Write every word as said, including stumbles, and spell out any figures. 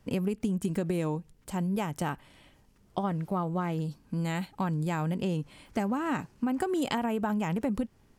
Everything Jingle Bell ฉันอยากจะอ่อนกว่าวัยนะอ่อนเยาว์นั่นเองแต่ว่ามันก็มีอะไรบางอย่างที่เป็นพฤ